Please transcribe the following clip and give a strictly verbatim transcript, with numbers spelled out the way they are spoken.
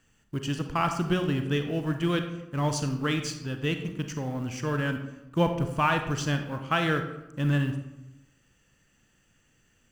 which is a possibility if they overdo it, and all of a sudden rates that they can control on the short end go up to five percent or higher, and then